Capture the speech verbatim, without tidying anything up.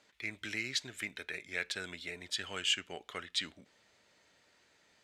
Det er en blæsende vinterdag, jeg er taget med Janni til Høje Søborg Kollektivhus.